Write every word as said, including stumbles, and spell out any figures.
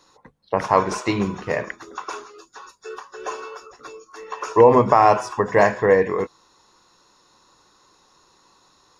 That's how the steam came. Roman baths were decorated with